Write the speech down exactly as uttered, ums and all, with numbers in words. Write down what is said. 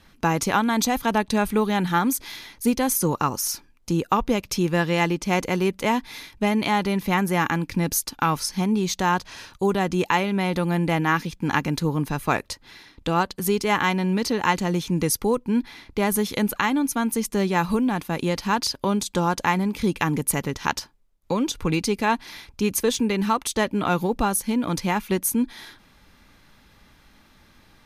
Bei T-Online-Chefredakteur Florian Harms sieht das so aus. Die objektive Realität erlebt er, wenn er den Fernseher anknipst, aufs Handy starrt oder die Eilmeldungen der Nachrichtenagenturen verfolgt. Dort sieht er einen mittelalterlichen Despoten, der sich ins einundzwanzigste Jahrhundert verirrt hat und dort einen Krieg angezettelt hat. Und Politiker, die zwischen den Hauptstädten Europas hin und her flitzen